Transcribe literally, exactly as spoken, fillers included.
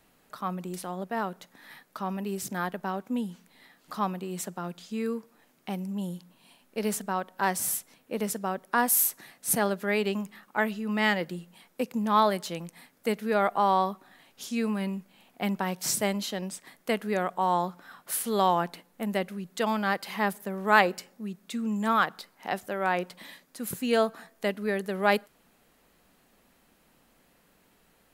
comedy is all about. Comedy is not about me. Comedy is about you and me. It is about us. It is about us celebrating our humanity, acknowledging that we are all human, and by extensions, that we are all flawed, and that we do not have the right, we do not have the right to feel that we are the right